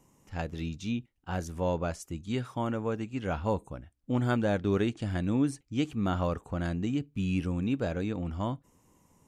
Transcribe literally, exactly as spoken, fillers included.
تدریجی از وابستگی خانوادگی رها کنه. اون هم در دوره‌ای که هنوز یک مهار کننده بیرونی برای اونها